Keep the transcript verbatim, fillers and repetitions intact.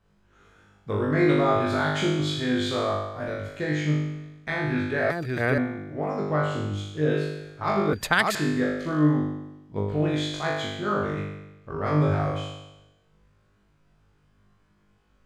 The remain about his actions, his uh, identification, and his death. And, his death. and one of the questions is, how did the taxi get through the police tight security around the house